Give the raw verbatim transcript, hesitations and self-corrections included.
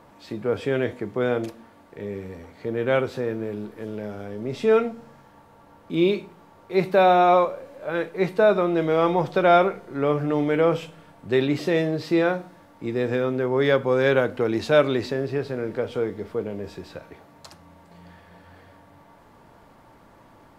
situaciones que puedan eh, generarse en, el, en la emisión. Y esta, esta donde me va a mostrar los números de licencia y desde donde voy a poder actualizar licencias en el caso de que fuera necesario.